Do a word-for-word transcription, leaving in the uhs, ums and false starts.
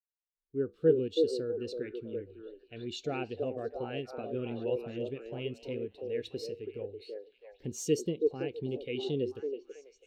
We are privileged to serve this great community, and we strive to help our clients by building wealth management plans tailored to their specific goals. Consistent client communication is the